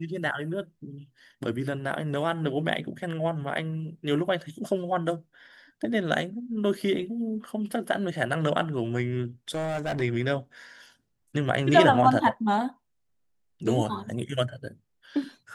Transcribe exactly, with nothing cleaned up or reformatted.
như thế nào đi nữa. Bởi vì lần nào anh nấu ăn được bố mẹ anh cũng khen ngon, mà anh nhiều lúc anh thấy cũng không ngon đâu. Thế nên là anh cũng đôi khi anh cũng không chắc chắn về khả năng nấu ăn của mình cho gia đình mình đâu, nhưng mà anh Biết nghĩ đâu là là ngon ngon thật đấy. thật mà. Đúng Đúng rồi, rồi. anh nghĩ ngon thật đấy.